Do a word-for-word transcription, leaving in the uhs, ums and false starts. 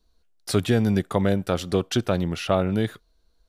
codzienny komentarz do czytań mszalnych